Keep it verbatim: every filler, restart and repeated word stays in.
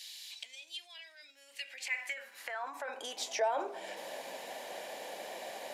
And then you want to remove the protective film from each drum.